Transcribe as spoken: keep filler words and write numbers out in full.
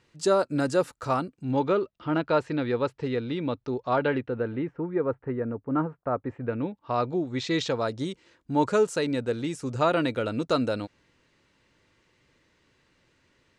ಮಿರ್ಜಾ ನಜಫ್ ಖಾನ್ ಮೊಘಲ್ ಹಣಕಾಸಿನ ವ್ಯವಸ್ಥೆಯಲ್ಲಿ ಮತ್ತು ಆಡಳಿತದಲ್ಲಿ ಸುವ್ಯವಸ್ಥೆಯನ್ನು ಪುನಃಸ್ಥಾಪಿಸಿದನು ಹಾಗೂ ವಿಶೇಷವಾಗಿ ಮೊಘಲ್ ಸೈನ್ಯದಲ್ಲಿ ಸುಧಾರಣೆಗಳನ್ನು ತಂದನು.